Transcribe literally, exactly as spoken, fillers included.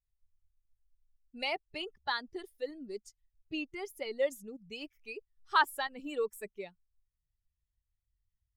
ਮੈਂ pink panther film ਵਿੱਚ Peter sailors ਨੂੰ ਦੇਖ ਕੇ ਹਾਸਾ ਨਹੀਂ ਰੋਕ ਸਕਿਆ।